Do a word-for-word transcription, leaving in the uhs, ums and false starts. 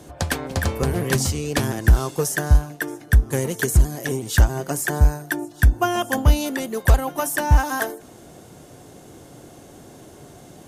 Farci na na kusa, kar ki sa in sha ƙasa, babu mai mini kwarkwasa.